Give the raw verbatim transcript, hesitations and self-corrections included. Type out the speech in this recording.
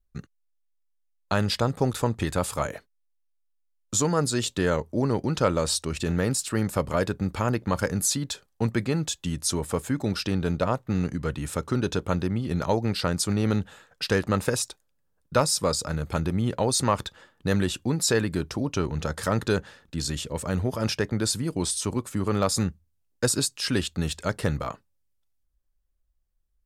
Ein Standpunkt von Peter Frey. So man sich der ohne Unterlass durch den Mainstream verbreiteten Panikmache entzieht und beginnt, die zur Verfügung stehenden Daten über die verkündete Pandemie in Augenschein zu nehmen, stellt man fest: Das, was eine Pandemie ausmacht, nämlich unzählige Tote und Erkrankte, die sich auf ein hochansteckendes Virus zurückführen lassen, es ist schlicht nicht erkennbar.